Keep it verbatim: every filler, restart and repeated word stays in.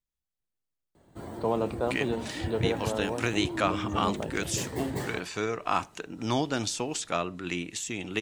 Och vi måste predika allt Guds ord för att nåden så ska bli synlig.